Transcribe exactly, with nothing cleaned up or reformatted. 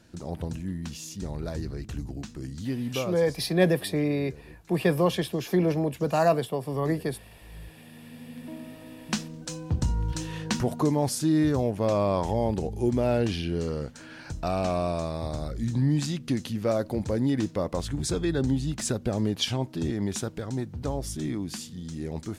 Entendu ici en live avec le groupe Yiriba. Με τη συνέντευξη που είχε δώσει στους φίλους μου τους μπεταράδες, στο Θοδωρή και... Pour commencer, on va rendre hommage à une musique qui va accompagner les pas. Parce que vous savez, la musique, ça permet de chanter, mais ça permet de danser aussi. Et on peut